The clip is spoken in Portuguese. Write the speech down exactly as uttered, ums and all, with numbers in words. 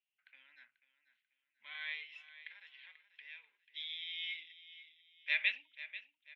Cana, cana, mas, cara, de rapel. E. É mesmo? É mesmo? É